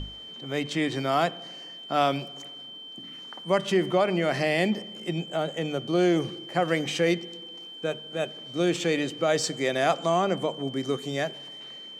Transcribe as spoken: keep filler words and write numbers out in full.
to meet you tonight. Um, what you've got in your hand, in uh, in the blue covering sheet, that, that blue sheet is basically an outline of what we'll be looking at.